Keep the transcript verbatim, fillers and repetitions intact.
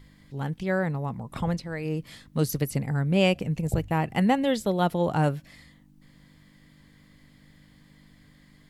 lengthier and a lot more commentary. Most of it's in Aramaic and things like that. And then there's the level of